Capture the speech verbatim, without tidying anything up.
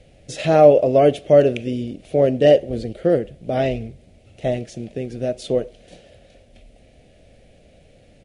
This is how a large part of the foreign debt was incurred, buying tanks and things of that sort.